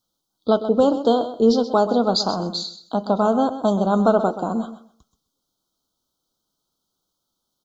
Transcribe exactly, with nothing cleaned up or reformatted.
La coberta és a quatre vessants, acabada en gran barbacana.